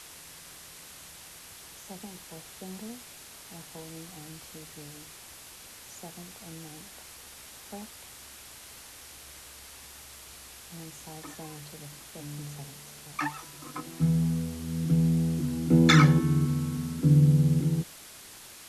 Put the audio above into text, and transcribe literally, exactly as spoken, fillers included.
Second, fourth finger are holding on to the seventh and ninth fret, and slides down to the fifth and seventh frets.